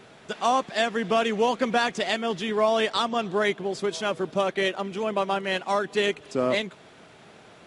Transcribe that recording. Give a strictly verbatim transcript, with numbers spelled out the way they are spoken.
Up, everybody. Welcome back to M L G Raleigh. I'm Unbreakable, switching out for Puckett. I'm joined by my man Arctic and